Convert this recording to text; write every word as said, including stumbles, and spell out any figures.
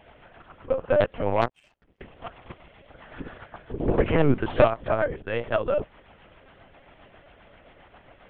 But that to watch. Again with the soft tires, they held up